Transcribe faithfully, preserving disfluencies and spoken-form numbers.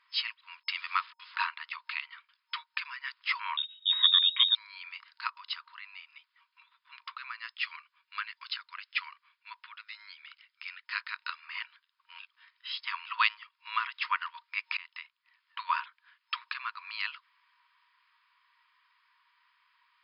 Chiel kuom timbe mag oganda Jo-Kenya, tuke manyachon nyime ka ochakore nene. Moko kuom tuke manyachon mane ochakore chon ma pod dhi nyime gin kaka Amen, lweny mar chwadruok gi kete, Dwar, tuke mag miel